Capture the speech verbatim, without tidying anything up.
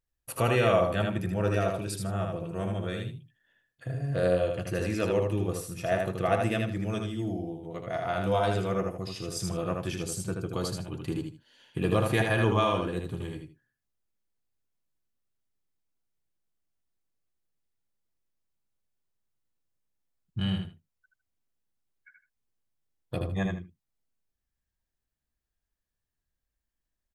في قرية جنب ديمورا دي على طول اسمها بانوراما باين. آه كانت لذيذة برضو، بس مش عارف كنت بعدي جنب ديمورا دي وببقى اللي هو عايز اجرب اخش بس ما جربتش، بس انت انت كويس انك قلت لي. الايجار فيها حلو بقى ولا ايه الدنيا؟ امم. طب جامد.